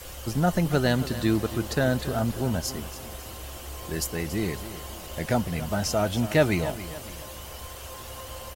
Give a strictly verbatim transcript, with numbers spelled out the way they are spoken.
There was nothing for them to do but return to Ambrumésy. This they did, accompanied by Sergeant Quevillon.